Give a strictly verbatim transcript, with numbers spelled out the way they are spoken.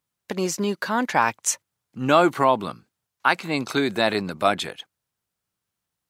company's new contracts. No problem. I can include that in the budget.